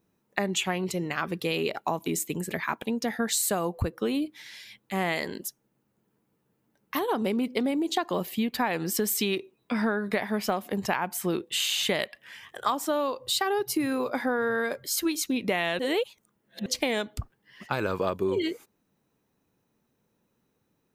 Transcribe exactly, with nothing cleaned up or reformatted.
and trying to navigate all these things that are happening to her so quickly. And I don't know, maybe it made me chuckle a few times to see her get herself into absolute shit. And also shout out to her sweet, sweet dad, Champ. I love Abu.